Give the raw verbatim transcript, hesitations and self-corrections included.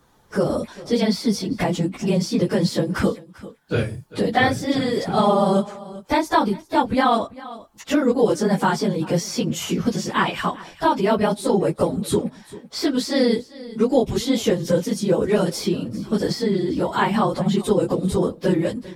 个这件事情感觉联系的更深刻。对对，但是呃，但是到底要不要，就是如果我真的发现了一个兴趣或者是爱好，到底要不要作为工作？是不是如果不是选择自己有热情或者是有爱好的东西作为工作的人，